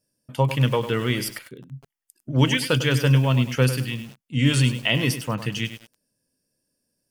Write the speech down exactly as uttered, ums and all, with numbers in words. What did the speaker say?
talking about the risk, would you suggest anyone interested in using any strategy